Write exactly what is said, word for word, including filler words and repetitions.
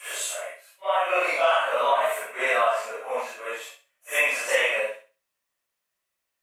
Just strange. Like looking back at life and realising the point at which things are taken